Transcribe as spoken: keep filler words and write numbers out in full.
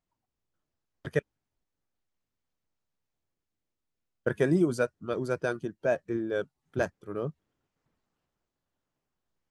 Perché, perché lì usa- ma usate anche il, pe- il plettro, no?